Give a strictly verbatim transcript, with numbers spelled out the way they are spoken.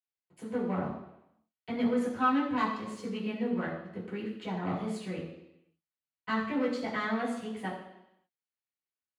of the world, and it was a common practice to begin the work with a brief general history, after which the analyst takes up